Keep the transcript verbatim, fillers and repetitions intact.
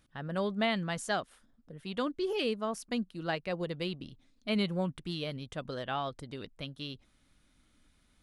I'm an old man myself, but if you don't behave, I'll spank you like I would a baby, and it won't be any trouble at all to do it, thanky.